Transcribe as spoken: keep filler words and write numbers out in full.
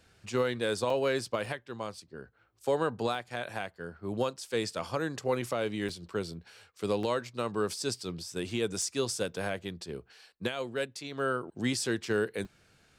Joined, as always, by Hector Monsegur, former Black Hat hacker who once faced one hundred twenty-five years in prison for the large number of systems that he had the skill set to hack into. Now red teamer, researcher, and